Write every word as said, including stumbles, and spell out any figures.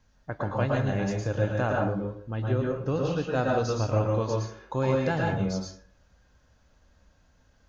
Acompañan a este retablo mayor dos retablos barrocos coetáneos.